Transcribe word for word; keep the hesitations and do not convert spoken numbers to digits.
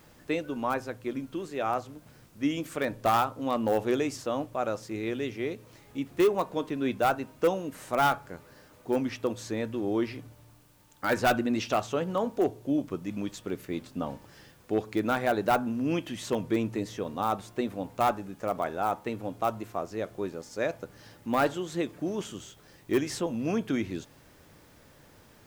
tendo mais aquele entusiasmo de enfrentar uma nova eleição para se reeleger e ter uma continuidade tão fraca como estão sendo hoje as administrações, não por culpa de muitos prefeitos, não. Porque, na realidade, muitos são bem intencionados, têm vontade de trabalhar, têm vontade de fazer a coisa certa, mas os recursos, eles são muito irrisórios.